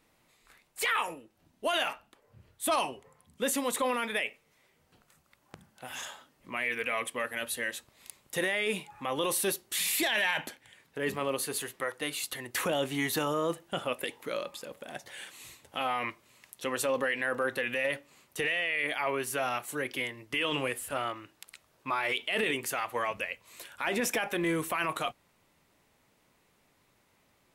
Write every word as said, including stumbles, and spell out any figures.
Yo! What up? So, listen what's going on today. Uh, you might hear the dogs barking upstairs. Today, my little sis... Shut up! Today's my little sister's birthday. She's turning twelve years old. Oh, they grow up so fast. Um, so we're celebrating her birthday today. Today, I was uh, freaking dealing with um, my editing software all day. I just got the new Final Cut